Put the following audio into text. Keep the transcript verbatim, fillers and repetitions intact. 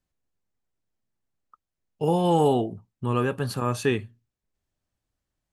Oh, no lo había pensado así.